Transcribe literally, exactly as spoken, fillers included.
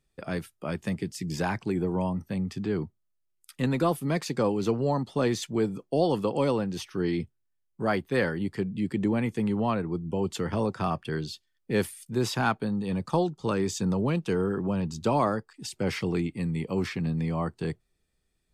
I I think it's exactly the wrong thing to do. In the Gulf of Mexico, it was a warm place with all of the oil industry right there. You could you could do anything you wanted with boats or helicopters. If this happened in a cold place in the winter when it's dark, especially in the ocean in the Arctic,